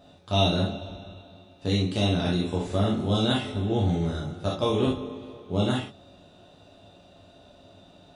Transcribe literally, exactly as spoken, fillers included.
قال فإن كان عليه خفان ونحوهما، فقوله ونحو